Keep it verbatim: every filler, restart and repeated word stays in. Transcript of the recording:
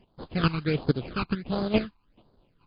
Camera goes to the second caller.